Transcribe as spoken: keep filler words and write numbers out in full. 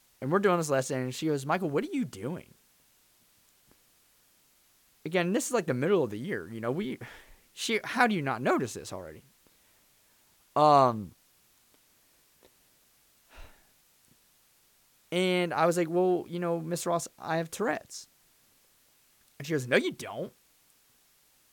And we're doing this lesson, and she goes, Michael, what are you doing? Again, this is like the middle of the year. You know, we, she, how do you not notice this already? Um, and I was like, well, you know, Miss Ross, I have Tourette's. And she goes, no, you don't.